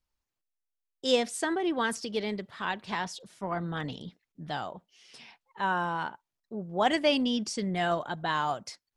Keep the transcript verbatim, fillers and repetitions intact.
If somebody wants to get into podcast for money, though, uh, what do they need to know about